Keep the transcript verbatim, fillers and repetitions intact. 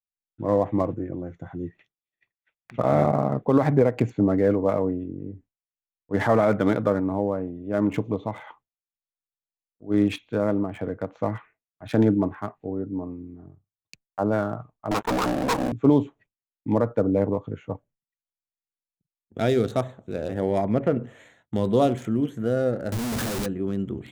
مروح مرضي، الله يفتح عليك. فكل واحد يركز في مجاله بقى وي... ويحاول على قد ما يقدر ان هو يعمل شغل صح، ويشتغل مع شركات صح عشان يضمن حقه ويضمن على على فلوسه، المرتب اللي هياخده اخر الشهر. ايوه صح. لا، هو عامة موضوع الفلوس ده اهم حاجة اليومين دول.